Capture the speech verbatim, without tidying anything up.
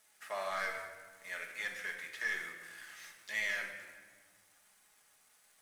five, and again fifty-two. And